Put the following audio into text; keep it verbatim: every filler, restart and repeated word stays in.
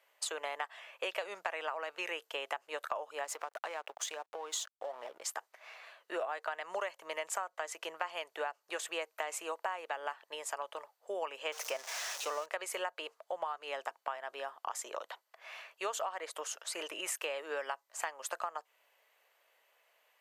syneenä, eikä ympärillä ole virikkeitä, jotka ohjaisivat ajatuksia pois ongelmista. Yöaikainen murehtiminen saattaisikin vähentyä, jos viettäisi jo päivällä niin sanotun huolihetken, jolloin kävisi läpi omaa mieltä painavia asioita. Jos ahdistus silti iskee yöllä, sängystä kannattaa